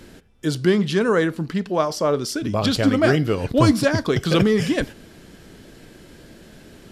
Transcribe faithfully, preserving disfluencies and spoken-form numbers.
is being generated from people outside of the city. Bond Just County, do the math. Greenville. Well, exactly. Because, I mean, again,